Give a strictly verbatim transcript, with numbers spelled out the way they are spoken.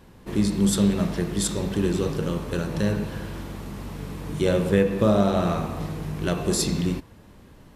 Nous sommes une entreprise comme tous les autres opérateurs. Il n'y avait pas la possibilité